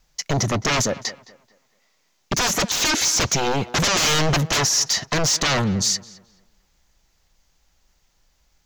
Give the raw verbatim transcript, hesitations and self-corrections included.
into the desert. It is the chief city of a land of dust and stones.